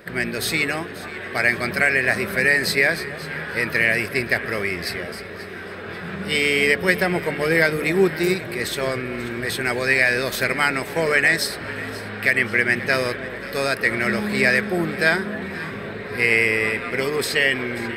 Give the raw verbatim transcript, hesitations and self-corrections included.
mendocino para encontrarle las diferencias entre las distintas provincias. Y después estamos con Bodega Duriguti, que son, es una bodega de dos hermanos jóvenes que han implementado toda tecnología de punta. Eh, producen